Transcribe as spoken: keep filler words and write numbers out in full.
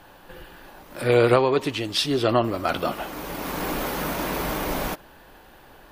روابط جنسی زنان و مردان.